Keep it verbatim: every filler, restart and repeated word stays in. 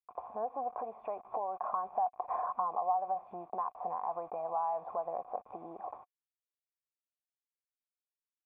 So this is a pretty straightforward concept. Um, a lot of us use maps in our everyday lives, whether it's at the